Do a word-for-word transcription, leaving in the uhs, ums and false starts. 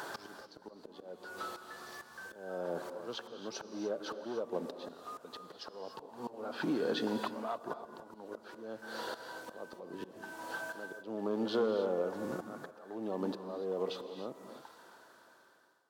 que s'ha plantejat, eh, coses que no s'hauria de plantejar. Per exemple, això de la pornografia, és intolerable, la pornografia a la televisió. En aquests moments, eh, a Catalunya, almenys a l'àrea de Barcelona,